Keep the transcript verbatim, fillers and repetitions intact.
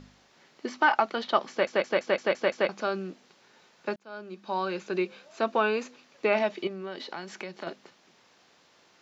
Despite aftershocks that threatened Nepal yesterday, Singaporeans there have emerged unscathed.